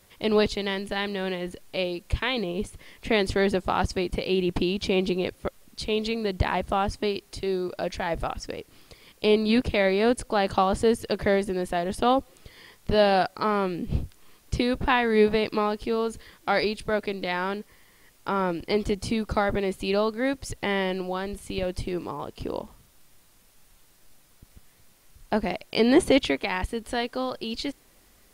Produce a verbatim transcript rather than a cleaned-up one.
in which an enzyme known as a kinase transfers a phosphate to A D P, changing it for, changing the diphosphate to a triphosphate. In eukaryotes, glycolysis occurs in the cytosol. The um, two pyruvate molecules are each broken down um, into two carbon acetyl groups and one C O two molecule. Okay, in the citric acid cycle, each